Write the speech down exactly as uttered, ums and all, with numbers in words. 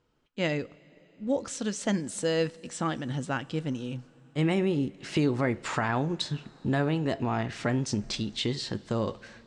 You know, what sort of sense of excitement has that given you? It made me feel very proud knowing that my friends and teachers had thought